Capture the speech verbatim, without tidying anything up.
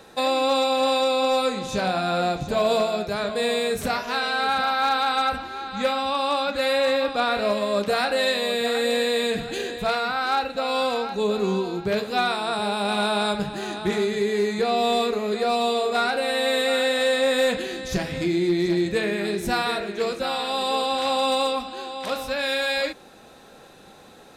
ای شب تا دم سحر یاد برادره، فردا غروب غم بیار و یاوره. شهید سرجزا